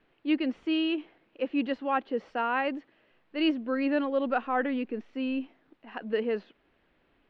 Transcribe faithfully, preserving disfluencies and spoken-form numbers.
You can see, if you just watch his sides, that he's breathing a little bit harder. You can see the, his